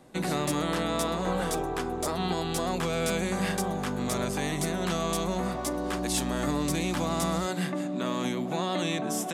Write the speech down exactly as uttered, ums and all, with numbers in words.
Come around, I'm on my way, but I think you know that you're my only one. No, you want me to stay.